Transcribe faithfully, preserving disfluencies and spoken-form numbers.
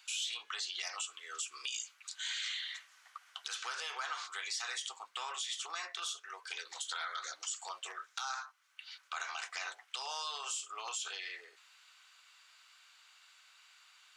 simples y llanos sonidos M I D I. Después de, bueno, realizar esto con todos los instrumentos, lo que les mostraron, damos control A para marcar todos los... Eh,